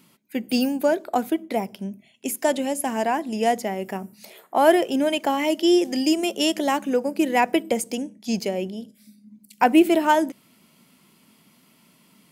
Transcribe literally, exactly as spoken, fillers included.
फिर team work और फिर ट्रैकिंग, इसका जो है सहारा लिया जाएगा। और इन्होंने कहा है कि दिल्ली में एक लाख लोगों की रैपिड टेस्टिंग की जाएगी। अभी फ़िलहाल